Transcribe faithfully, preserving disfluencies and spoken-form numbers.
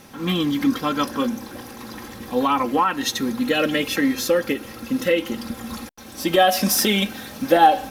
I mean, you can plug up a, a lot of wattage to it. You got to make sure your circuit can take it. So you guys can see that